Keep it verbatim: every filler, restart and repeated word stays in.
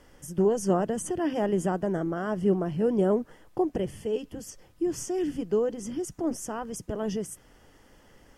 Às duas horas será realizada na MAVE uma reunião com prefeitos e os servidores responsáveis pela gestão.